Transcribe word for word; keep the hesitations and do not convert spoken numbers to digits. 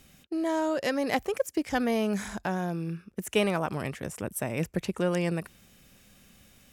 No, I mean, I think it's becoming, um it's gaining a lot more interest, let's say, particularly in the